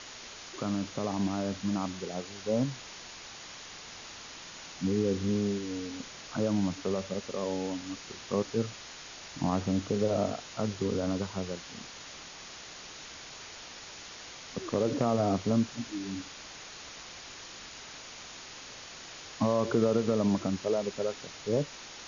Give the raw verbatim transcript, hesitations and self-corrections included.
وكانت طالعة معايا ياسمين عبد العزيزان. هي دي هي ممثلة شاطرة وممثل شاطر، وعشان كده أدوا إلى نجاح هذا الفيلم. اتفرجت على أفلام تانية. اه كده رضا لما كان طالع بثلاث شخصيات.